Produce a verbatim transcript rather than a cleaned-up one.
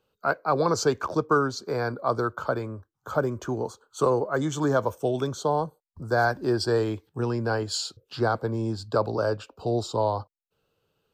I, I want to say clippers and other cutting cutting tools. So I usually have a folding saw that is a really nice Japanese double-edged pull saw.